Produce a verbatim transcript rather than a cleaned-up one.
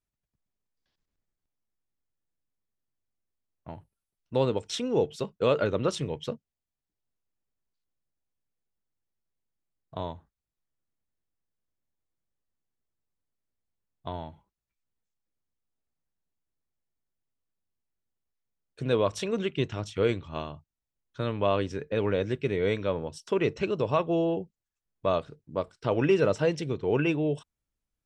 어. 너는 막 친구 없어? 여, 아니 남자친구 없어? 어. 어. 근데 막 친구들끼리 다 같이 여행 가. 그럼 막 이제 애, 원래 애들끼리 여행 가면 막 스토리에 태그도 하고 막 막 다 올리잖아. 사진 찍어도 올리고